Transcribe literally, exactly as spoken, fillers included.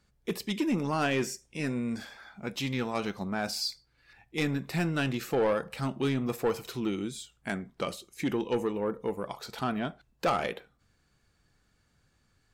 Its beginning lies in a genealogical mess. In ten ninety-four, Count William the Fourth of Toulouse, and thus feudal overlord over Occitania, died.